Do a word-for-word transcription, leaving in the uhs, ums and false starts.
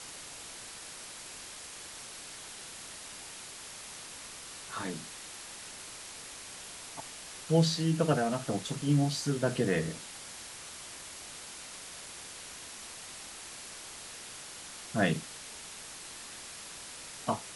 はい。投資とかではなくても貯金をするだけで、はい。あ、